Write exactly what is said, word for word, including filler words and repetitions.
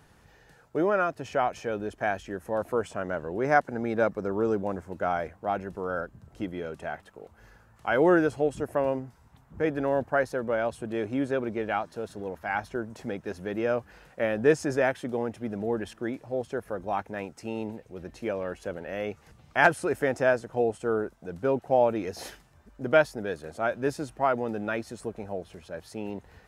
We went out to SHOT Show this past year for our first time ever. We happened to meet up with a really wonderful guy, Roger Barrera, Q V O Tactical. I ordered this holster from him, paid the normal price everybody else would do. He was able to get it out to us a little faster to make this video. And this is actually going to be the more discreet holster for a Glock nineteen with a T L R seven A. Absolutely fantastic holster. The build quality is the best in the business. I, this is probably one of the nicest looking holsters I've seen